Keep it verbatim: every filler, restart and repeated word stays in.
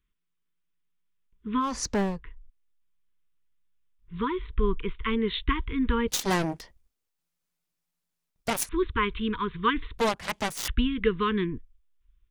Wolfsburg. Wolfsburg ist eine Stadt in Deutschland. Das Fußballteam aus Wolfsburg hat das Spiel gewonnen.